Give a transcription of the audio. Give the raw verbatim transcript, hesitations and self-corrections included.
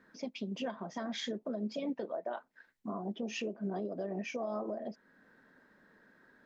一些品质好像是不能兼得的，嗯、呃，就是可能有的人说我